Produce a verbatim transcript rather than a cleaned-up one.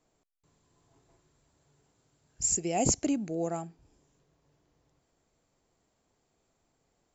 связь прибора